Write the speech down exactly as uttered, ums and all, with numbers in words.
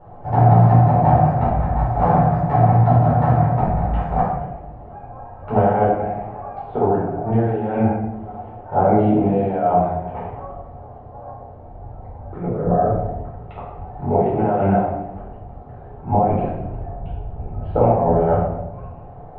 Alright, so we're near the end. I'm eating a uh, peanut butter bar. I'm waiting on Mike somewhere over there.